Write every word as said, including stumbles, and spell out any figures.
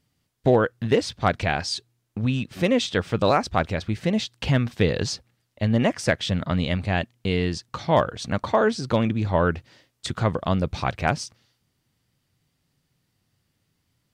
For this podcast, we finished, or for the last podcast, we finished Chem Phys, and the next section on the MCAT is Cars. Now, Cars is going to be hard to cover on the podcast.